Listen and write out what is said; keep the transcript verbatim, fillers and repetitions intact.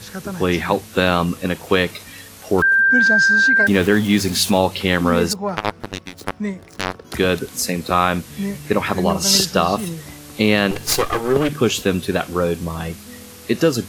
hopefully help them in a quick port. You know, they're using small cameras, good at the same time. They don't have a lot of stuff, and so I really push them to that Rode mic. It does a